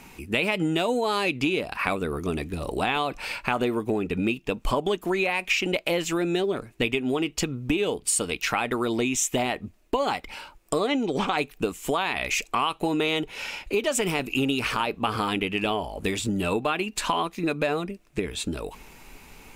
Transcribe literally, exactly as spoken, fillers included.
They had no idea how they were going to go out, how they were going to meet the public reaction to Ezra Miller. They didn't want it to build, so they tried to release that. But unlike The Flash, Aquaman, it doesn't have any hype behind it at all. There's nobody talking about it. There's no